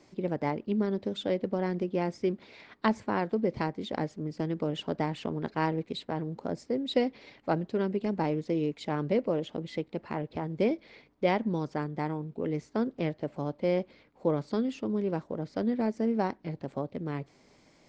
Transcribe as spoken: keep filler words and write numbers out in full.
میگیره و در این مناطق شاهد بارندگی هستیم. از فردا به تدریج از میزان بارش‌ها در شمال غرب کشورمون کاسته میشه و میتونم بگم برای روز یکشنبه بارش‌ها به شکل پراکنده در مازندران، گلستان، ارتفاعات خراسان شمالی و خراسان رضوی و ارتفاعات مرکزی